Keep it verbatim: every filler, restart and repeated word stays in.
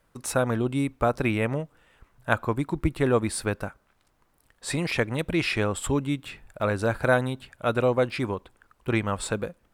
srdcami ľudí patrí jemu ako vykupiteľovi sveta. Syn však neprišiel súdiť, ale zachrániť a darovať život, ktorý má v sebe.